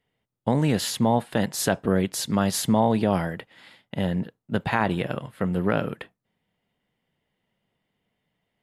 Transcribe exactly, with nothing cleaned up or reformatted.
Only a small fence separates my small yard and the patio from the road.